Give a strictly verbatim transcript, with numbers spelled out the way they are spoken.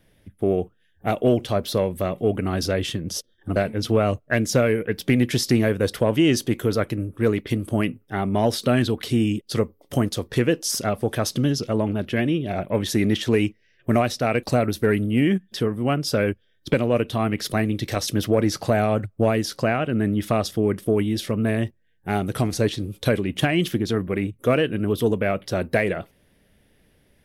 for uh, all types of uh, organizations and that as well. And so it's been interesting over those twelve years because I can really pinpoint uh, milestones or key sort of points of pivots uh, for customers along that journey. Uh, obviously, initially, when I started, cloud was very new to everyone. So spent a lot of time explaining to customers what is cloud, why is cloud, and then you fast forward four years from there, um, the conversation totally changed because everybody got it, and it was all about uh, data.